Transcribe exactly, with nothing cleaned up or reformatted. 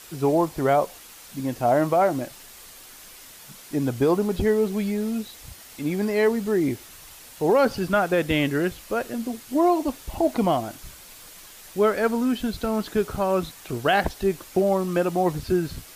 absorbed throughout the entire environment. In the building materials we use, and even the air we breathe. For us, it's not that dangerous, but in the world of Pokemon, where evolution stones could cause drastic form metamorphoses